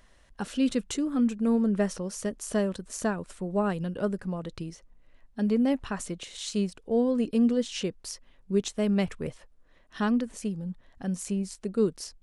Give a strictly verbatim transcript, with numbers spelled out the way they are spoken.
A fleet of two hundred Norman vessels set sail to the south for wine and other commodities, and in their passage seized all the English ships which they met with, hanged the seamen, and seized the goods.